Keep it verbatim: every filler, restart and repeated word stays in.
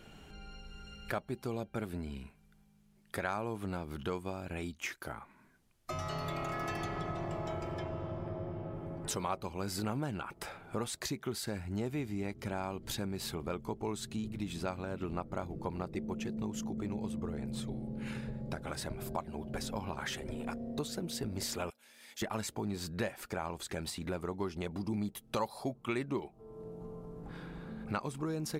Kapitola první. Královna vdova Rejčka. Co má tohle znamenat? Rozkřikl se hněvivě král Přemysl Velkopolský, když zahlédl na prahu komnaty početnou skupinu ozbrojenců. Takhle jsem vpadnout bez ohlášení a to jsem si myslel, že alespoň zde v královském sídle v Rogožně budu mít trochu klidu. Na ozbrojence